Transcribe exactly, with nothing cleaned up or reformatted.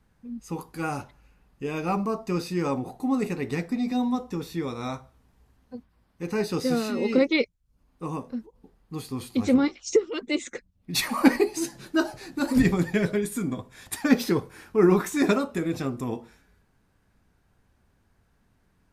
そっか。いや、頑張ってほしいわ。もうここまで来たら逆に頑張ってほしいわな。え、大将、寿じゃあ、お会司、計、あ、どうしたどうした大将。一万円してもらっていいですか？いちまん円す、な、なんで今値上がりすんの？大将、俺ろくせんえん払ってよね、ちゃんと。